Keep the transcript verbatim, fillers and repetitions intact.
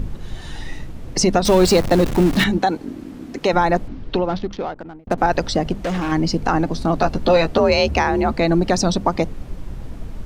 sitä soisi, että nyt kun tämän kevään ja tulevan syksyn aikana niitä päätöksiäkin tehdään, niin sitten aina kun sanotaan, että toi ja toi ei käy, niin okei, no mikä se on se paketti?